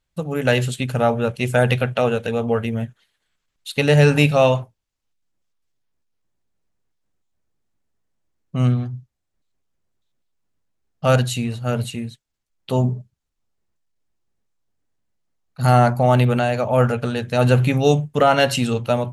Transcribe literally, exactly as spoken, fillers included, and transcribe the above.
तो पूरी लाइफ उसकी खराब हो जाती है, फैट इकट्ठा हो जाता है बॉडी में। उसके लिए हेल्दी खाओ। हम्म। हर चीज हर चीज। तो हाँ, कौन ही बनाएगा, ऑर्डर कर लेते हैं, और जबकि वो पुराना चीज होता है।